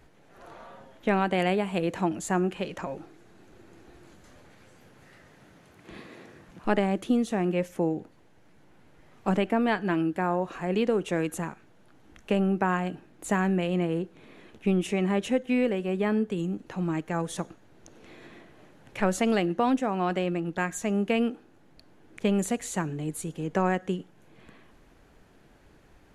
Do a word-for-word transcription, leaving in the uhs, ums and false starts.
讓我哋咧一起同心祈禱。我哋喺天上嘅父，我哋今日能夠喺呢度聚集敬拜讚美你，完全係出於你嘅恩典同埋救贖。求聖靈幫助我哋明白聖經，認識神你自己多一啲。